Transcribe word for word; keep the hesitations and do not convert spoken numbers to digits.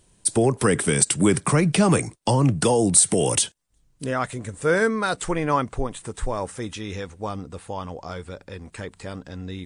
Sport Breakfast with Craig Cumming on Gold Sport. Now I can confirm uh, twenty-nine points to twelve. Fiji have won the final over in Cape Town in the